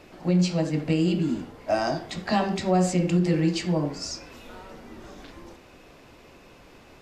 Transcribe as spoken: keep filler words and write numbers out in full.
when she was a baby uh? to come to us and do the rituals.